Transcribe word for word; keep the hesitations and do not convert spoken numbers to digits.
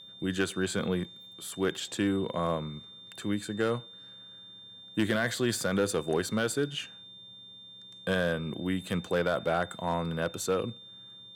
we just recently switched to um, two weeks ago, you can actually send us a voice message and we can play that back on an episode.